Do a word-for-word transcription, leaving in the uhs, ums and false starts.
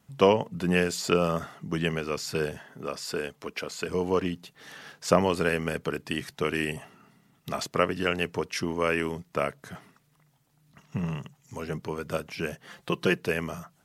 To dnes budeme zase, zase po čase hovoriť. Samozrejme pre tých, ktorí nás pravidelne počúvajú, tak hm, môžem povedať, že toto je téma